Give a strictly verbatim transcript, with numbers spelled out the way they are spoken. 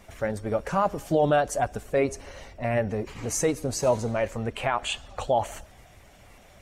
Friends, we got carpet floor mats at the feet, and the, the seats themselves are made from the couch cloth